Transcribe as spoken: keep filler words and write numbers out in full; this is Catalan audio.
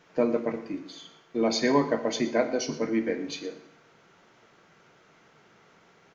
Tal de partits, la seua capacitat de supervivència.